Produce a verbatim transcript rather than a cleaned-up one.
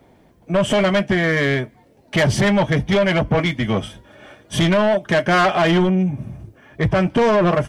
No solamente que hacemos gestiones los políticos, sino que acá hay un... están todos los